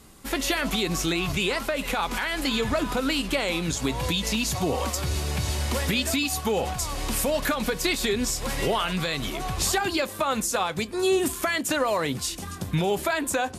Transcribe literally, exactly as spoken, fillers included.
For Champions League, the F A Cup and the Europa League games with B T Sport. B T Sport. Four competitions, one venue. Show your fun side with new Fanta Orange. More Fanta,